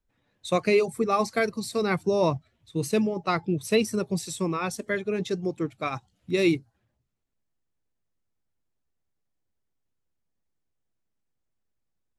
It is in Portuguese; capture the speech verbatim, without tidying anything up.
Só que aí eu fui lá, os caras da concessionária falaram, ó, se você montar com sem ser na concessionária, você perde a garantia do motor do carro. E aí?